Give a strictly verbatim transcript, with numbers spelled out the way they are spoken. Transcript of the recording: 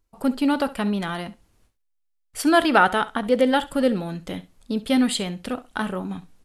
Ho continuato a camminare. Sono arrivata a Via dell'Arco del Monte, in pieno centro, a Roma.